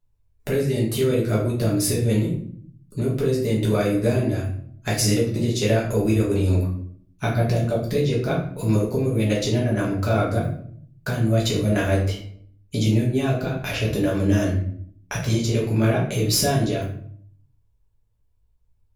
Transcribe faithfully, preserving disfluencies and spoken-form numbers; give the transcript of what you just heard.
President Yoweri Kaguta Museveni niwe President wa Uganda akizire kutegyekera obwire buringwa. Akatandika kutegyeka omu rukumi rwenda kinaana na mukaaga kandi wakiriho na hati. Egi niyo myaka ashatu na munaana. Ategyekere kumara ebisanja